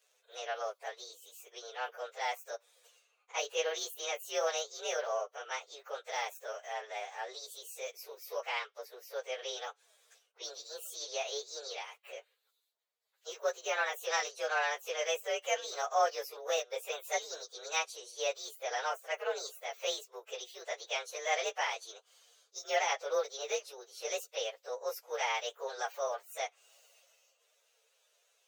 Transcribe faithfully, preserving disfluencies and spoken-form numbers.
nella lotta all'ISIS, quindi non contrasto ai terroristi in azione in Europa, ma il contrasto al, all'ISIS sul suo campo, sul suo terreno, quindi in Siria e in Iraq. Il quotidiano nazionale, il giorno della nazione, il resto del Carlino, odio sul web senza limiti, minacce jihadiste alla nostra cronista, Facebook rifiuta di cancellare le pagine, ignorato l'ordine del giudice, l'esperto oscurare con la forza.